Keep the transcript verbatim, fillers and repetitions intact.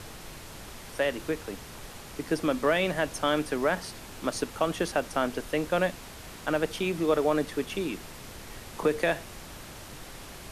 fairly quickly. Because my brain had time to rest, my subconscious had time to think on it, and I've achieved what I wanted to achieve. Quicker,